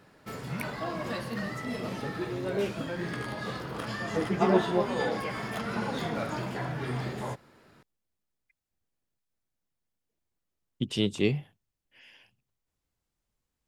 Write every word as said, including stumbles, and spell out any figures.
食事の仕事。一日